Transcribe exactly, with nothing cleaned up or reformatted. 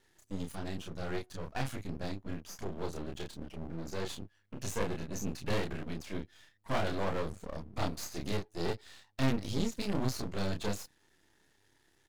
the financial director of African Bank, when it still was a legitimate organization. Not to say that it isn't today, but it went through quite a lot of uh, bumps to get there. And he's been a whistleblower just